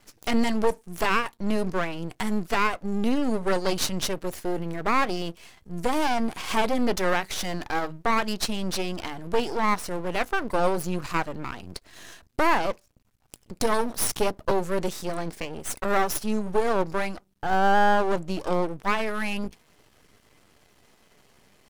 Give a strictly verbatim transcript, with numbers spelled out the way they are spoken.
And then with that new brain and that new relationship with food in your body, then head in the direction of body changing and weight loss or whatever goals you have in mind. But don't skip over the healing phase, or else you will bring all of the old wiring